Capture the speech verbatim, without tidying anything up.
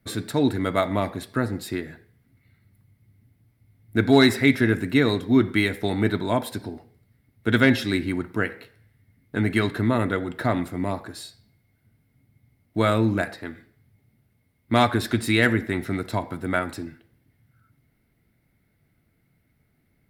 had told him about Marcus' presence here. The boy's hatred of the guild would be a formidable obstacle, but eventually he would break, and the guild commander would come for Marcus. Well, let him. Marcus could see everything from the top of the mountain.